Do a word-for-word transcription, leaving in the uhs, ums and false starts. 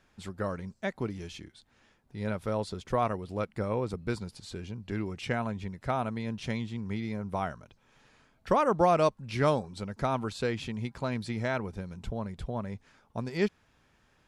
regarding equity issues. The N F L says Trotter was let go as a business decision due to a challenging economy and changing media environment. Trotter brought up Jones in a conversation he claims he had with him in twenty twenty on the issue